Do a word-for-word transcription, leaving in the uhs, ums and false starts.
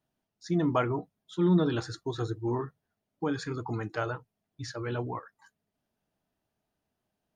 Sin embargo, solo una de las esposas de Burr puede ser documentada, Isabella Ward.